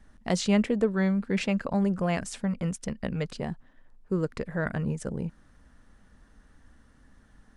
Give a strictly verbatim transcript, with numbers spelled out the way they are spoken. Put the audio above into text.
As she entered the room, Grushenka only glanced for an instant at Mitya, who looked at her uneasily.